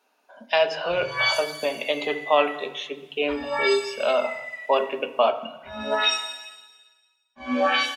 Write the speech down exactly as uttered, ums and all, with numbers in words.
As her husband entered politics, she became his uh, political partner.